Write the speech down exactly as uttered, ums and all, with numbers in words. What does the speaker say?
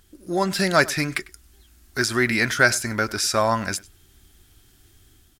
One thing I think is really interesting about this song is